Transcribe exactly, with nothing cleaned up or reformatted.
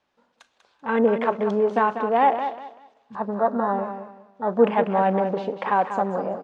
Only a couple of years after that, I haven't got my, I would have my membership card somewhere.